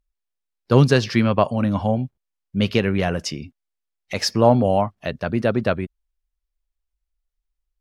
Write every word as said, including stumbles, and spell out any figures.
Don't just dream about owning a home, make it a reality. Explore more at w w w